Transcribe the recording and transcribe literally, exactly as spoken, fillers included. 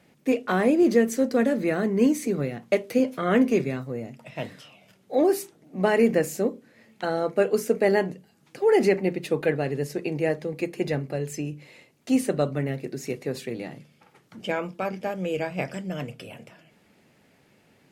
ਤੇ ਆਏ ਵੀ ਜਦ ਸੋ ਤੁਹਾਡਾ ਵਿਆਹ ਨਹੀਂ ਸੀ ਹੋਇਆ, ਇੱਥੇ ਆਣ ਕੇ ਵਿਆਹ ਹੋਇਆ। ਹਾਂਜੀ, ਉਸ ਬਾਰੇ ਦੱਸੋ। ਪਰ ਉਸ ਤੋਂ ਪਹਿਲਾਂ ਥੋੜਾ ਜਿਹਾ ਆਪਣੇ ਪਿਛੋਕੜ ਬਾਰੇ ਦੱਸੋ। ਇੰਡੀਆ ਤੋਂ ਕਿੱਥੇ ਜੰਮਪਲ ਸੀ, ਕੀ ਸਬਬ ਬਣਿਆ ਕਿ ਤੁਸੀਂ ਇੱਥੇ ਆਸਟ੍ਰੇਲੀਆ ਆਏ? ਜੰਮਪਲ ਤਾਂ ਮੇਰਾ ਹੈਗਾ ਨਾਨਕਿਆਂ ਦਾ।